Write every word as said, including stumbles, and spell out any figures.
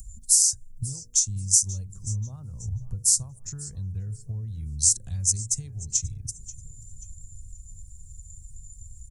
It's milk cheese like Romano, but softer and therefore used as a table cheese.